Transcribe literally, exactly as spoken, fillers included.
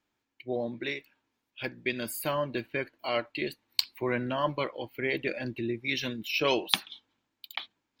Twombly had been a sound effects artist for a number of radio and television shows.